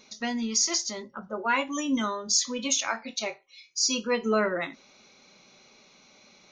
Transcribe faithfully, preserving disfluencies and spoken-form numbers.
has been the assistant of the widely known Swedish architect Sigrid Lorentz.